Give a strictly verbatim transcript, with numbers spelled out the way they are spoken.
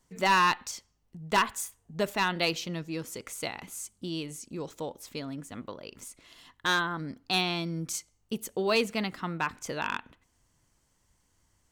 that that's the foundation of your success, is your thoughts, feelings, and beliefs. Um, and it's always going to come back to that.